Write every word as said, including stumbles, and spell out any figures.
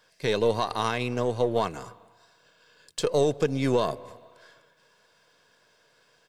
Ke aloha aino hawana, to open you up